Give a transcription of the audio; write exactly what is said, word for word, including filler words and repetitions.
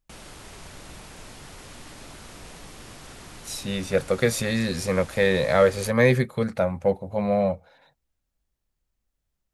Sí, cierto que sí, sino que a veces se me dificulta un poco como